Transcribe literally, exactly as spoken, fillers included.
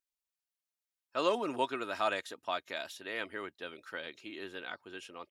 Hello and welcome to the How to Exit podcast. Today I'm here with Devin Craig. He is an acquisition